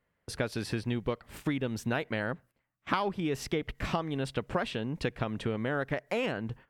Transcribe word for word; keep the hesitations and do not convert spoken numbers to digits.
discusses his new book, Freedom's Nightmare, how he escaped communist oppression to come to America, and